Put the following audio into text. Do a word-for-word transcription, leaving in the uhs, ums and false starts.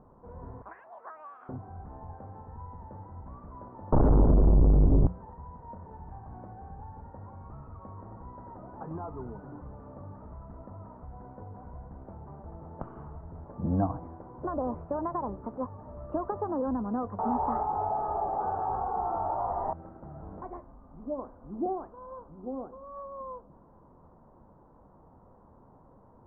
Another one. Nice. ので不調ながら一冊教科書のようなものを書きました。You won! You won! You won!